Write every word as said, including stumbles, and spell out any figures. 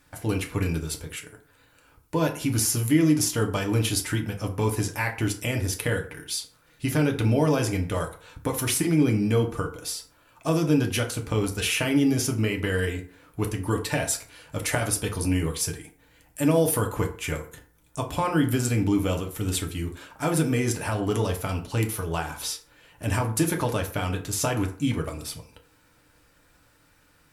Lynch put into this picture. But he was severely disturbed by Lynch's treatment of both his actors and his characters. He found it demoralizing and dark, but for seemingly no purpose, other than to juxtapose the shininess of Mayberry with the grotesque of Travis Bickle's New York City. And all for a quick joke. Upon revisiting Blue Velvet for this review, I was amazed at how little I found played for laughs, and how difficult I found it to side with Ebert on this one.